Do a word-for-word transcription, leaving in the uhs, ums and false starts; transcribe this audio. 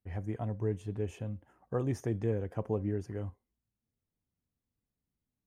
They have the unabridged edition, or at least they did a couple of years ago.